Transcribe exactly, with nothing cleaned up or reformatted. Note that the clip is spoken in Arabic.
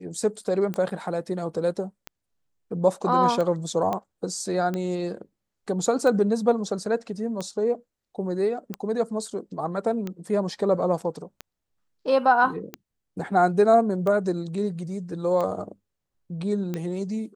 سبته تقريبا في اخر حلقتين او ثلاثه، بفقد انا اه الشغف بسرعه. بس يعني كمسلسل، بالنسبه لمسلسلات كتير مصريه كوميديه، الكوميديا في مصر عامه فيها مشكله بقالها فتره. ايه بقى؟ احنا عندنا من بعد الجيل الجديد اللي هو جيل هنيدي